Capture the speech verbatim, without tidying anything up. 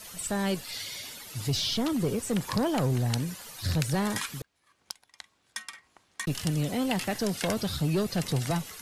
סייד, ושם בעצם כל העולם חזה, כנראה להקת ההופעות החיות הטובה